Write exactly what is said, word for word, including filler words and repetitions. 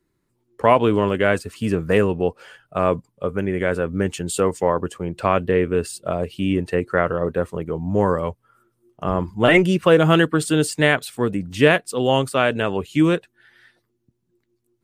probably one of the guys, if he's available, uh, of any of the guys I've mentioned so far, between Todd Davis, uh, he and Tay Crowder, I would definitely go Morrow. Um, Lange played one hundred percent of snaps for the Jets alongside Neville Hewitt.